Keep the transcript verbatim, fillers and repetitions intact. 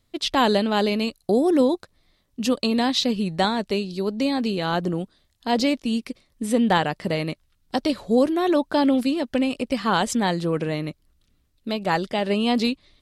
ਵਿੱਚ ਢਾਲਣ ਵਾਲੇ ਨੇ ਉਹ ਲੋਕ ਜੋ ਇਹਨਾਂ ਸ਼ਹੀਦਾਂ ਅਤੇ ਯੋਧਿਆਂ ਦੀ ਯਾਦ ਨੂੰ ਅਜੇ ਤੀਕ ਜ਼ਿੰਦਾ ਰੱਖ ਰਹੇ ਨੇ ਅਤੇ ਹੋਰਨਾਂ ਲੋਕਾਂ ਨੂੰ ਵੀ ਆਪਣੇ ਇਤਿਹਾਸ ਨਾਲ ਜੋੜ ਰਹੇ ਨੇ। ਮੈਂ ਗੱਲ ਕਰ ਰਹੀ ਹਾਂ ਜੀ